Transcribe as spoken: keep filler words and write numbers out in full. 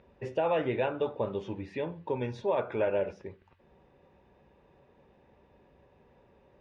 Estaba llegando cuando su visión comenzó a aclararse.